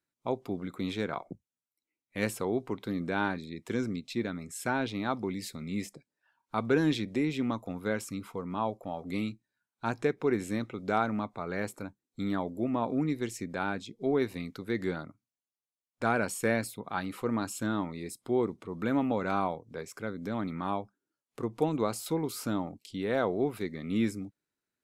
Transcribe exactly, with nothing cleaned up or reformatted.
ao público em geral. Essa oportunidade de transmitir a mensagem abolicionista abrange desde uma conversa informal com alguém até, por exemplo, dar uma palestra em alguma universidade ou evento vegano. Dar acesso à informação e expor o problema moral da escravidão animal, propondo a solução que é o veganismo,